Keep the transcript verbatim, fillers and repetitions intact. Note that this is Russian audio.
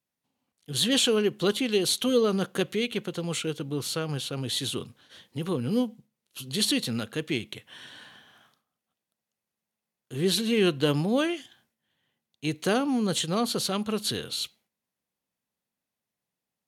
Взвешивали, платили, стоила она копейки, потому что это был самый-самый сезон. Не помню, ну, действительно, копейки. Везли ее домой, и там начинался сам процесс.